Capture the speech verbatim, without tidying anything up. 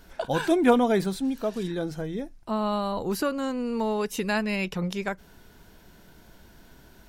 어떤 변화가 있었습니까? 그 일 년 사이에? 어, 우선은 뭐 지난해 경기가